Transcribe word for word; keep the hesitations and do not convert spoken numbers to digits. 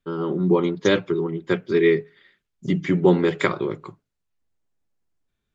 uh, un buon interprete, un interprete di più buon mercato, ecco.